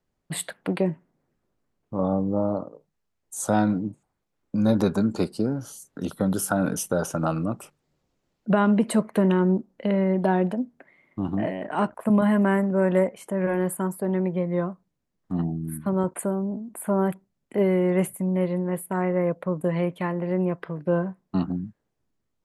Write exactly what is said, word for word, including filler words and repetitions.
Konuştuk bugün. Valla sen ne dedin peki? İlk önce sen istersen anlat. Ben birçok dönem e, derdim. Hı hı. E, aklıma hemen böyle işte Rönesans dönemi geliyor. Hmm. Sanatın, sanat e, resimlerin vesaire yapıldığı, heykellerin yapıldığı Hı hı.